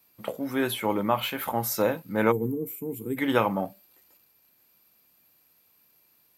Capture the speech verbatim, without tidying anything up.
trouvés sur le marché français, mais leur nom change régulièrement.